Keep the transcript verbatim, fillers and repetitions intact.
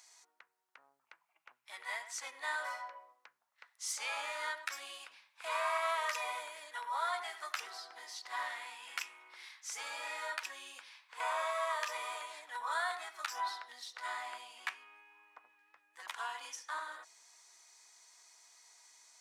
And that's enough. Simply having a wonderful Christmas time. Simply having a wonderful Christmas time. The party's on.